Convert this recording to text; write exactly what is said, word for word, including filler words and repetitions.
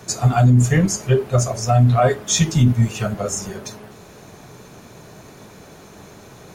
An einem Filmskript, das auf seinen drei Chitty-Büchern basiert.